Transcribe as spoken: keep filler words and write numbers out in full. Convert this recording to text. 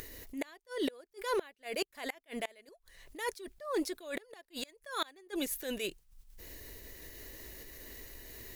నాతో లోతుగా మాట్లాడే కళాఖండాలను నా చుట్టూ ఉంచుకోవడం నాకు ఎంతో ఆనందం ఇస్తుంది.